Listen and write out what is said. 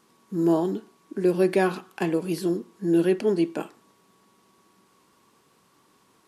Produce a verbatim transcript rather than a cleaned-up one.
Morne, le regard à l'horizon, ne répondait pas.